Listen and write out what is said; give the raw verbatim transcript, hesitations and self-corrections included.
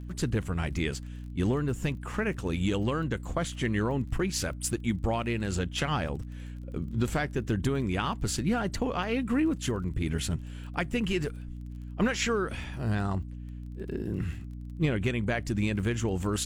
sorts of different ideas. You learn to think critically. You learn to question your own precepts that you brought in as a child. The fact that they're doing the opposite, yeah, I to- I agree with Jordan Peterson. I think it. I'm not sure. Well, uh, you know, getting back to the individual versus